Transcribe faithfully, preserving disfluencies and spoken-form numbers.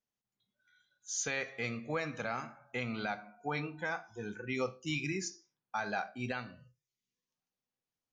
Se encuentra en la cuenca del río Tigris a la Irán.